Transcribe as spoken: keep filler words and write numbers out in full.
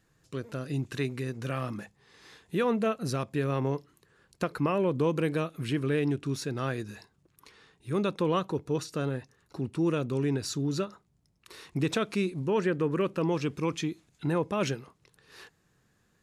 spleta intrige, drame. I onda zapjevamo tak malo dobrega v življenju tu se najde. I onda to lako postane kultura doline suza, gdje čak i Božja dobrota može proći neopaženo.